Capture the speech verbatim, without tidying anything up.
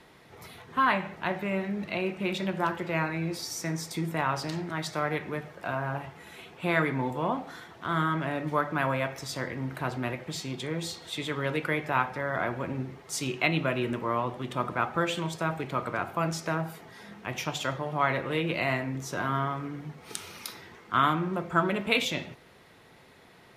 Hi, I've been a patient of Doctor Downey's since two thousand. I started with uh, hair removal um, and worked my way up to certain cosmetic procedures. She's a really great doctor. I wouldn't see anybody in the world. We talk about personal stuff, we talk about fun stuff. I trust her wholeheartedly, and um, I'm a permanent patient.